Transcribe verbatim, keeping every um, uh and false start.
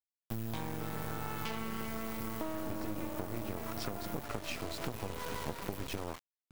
Gdy mi powiedział, chcę spotkać się z tobą, odpowiedziała: